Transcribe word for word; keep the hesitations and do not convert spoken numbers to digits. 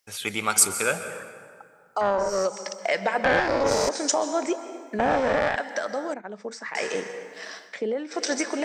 ثري دي ماكس وكده. اه بالظبط. بعد ما اخلص ان شاء الله دي ابدا ادور على فرصه حقيقيه. خلال الفتره دي كلها